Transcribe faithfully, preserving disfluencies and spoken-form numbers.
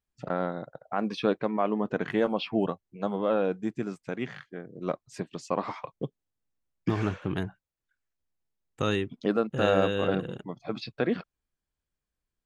فعندي شويه كم معلومه تاريخيه مشهوره، انما بقى ديتيلز تاريخ آه، لا صفر الصراحه. وانا كمان. طيب. ايه ده انت ب- آه ما بتحبش التاريخ؟